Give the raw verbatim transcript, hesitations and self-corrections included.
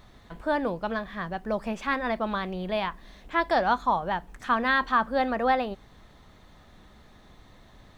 เพื่อนหนูกำลังหาแบบโลเคชั่นอะไรประมาณนี้เลยอะถ้าเกิดว่าขอแบบคราวหน้าพาเพื่อนมาด้วยอะไรอย่างงี้